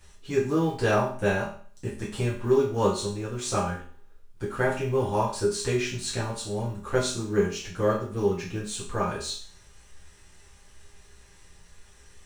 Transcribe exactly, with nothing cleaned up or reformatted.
He had little doubt that, if the camp really was on the other side, the crafty Mohawks had stationed scouts along the crest of the ridge to guard the village against surprise.